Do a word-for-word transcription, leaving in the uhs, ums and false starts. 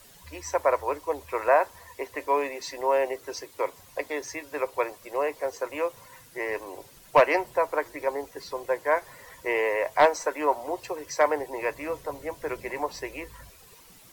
quizá para poder controlar este COVID diecinueve en este sector. Hay que decir, de los cuarenta y nueve que han salido, eh, cuarenta prácticamente son de acá. Eh, han salido muchos exámenes negativos también, pero queremos seguir